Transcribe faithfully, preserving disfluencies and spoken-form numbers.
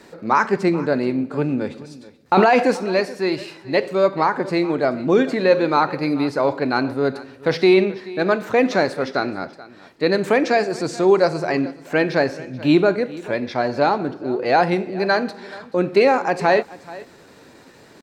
Marketingunternehmen gründen möchtest. Am leichtesten lässt sich Network Marketing oder Multilevel Marketing, wie es auch genannt wird, verstehen, wenn man Franchise verstanden hat. Denn im Franchise ist es so, dass es einen Franchisegeber gibt, Franchiser mit O R hinten genannt, und der erteilt